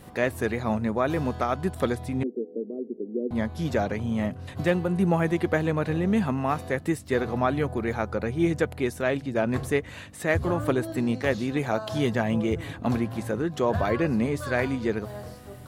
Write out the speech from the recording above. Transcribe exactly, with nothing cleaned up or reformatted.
Gas से रिहा होने वाले मुतादिद फलस्तीनियों के इस्तेमाल की तैयारियां की जा रही हैं। जंगबंदी मुआहदे के पहले मरहले में हमास तैंतीस यरगमालियों को रिहा कर रही है, जबकि इसराइल की जानिब से सैकड़ों फलस्तीनी कैदी रिहा किए जाएंगे। अमरीकी सदर जो बाइडन ने इसराइली